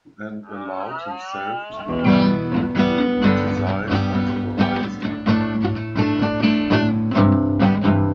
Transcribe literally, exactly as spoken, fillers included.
and allowed himself to desire and horizon.